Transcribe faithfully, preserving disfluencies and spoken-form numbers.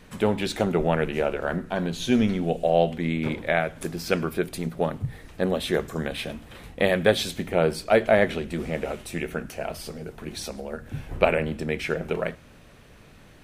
don't just come to one or the other. I'm, I'm assuming you will all be at the December fifteenth one, unless you have permission. And that's just because I, I actually do hand out two different tests. I mean, they're pretty similar, but I need to make sure I have the right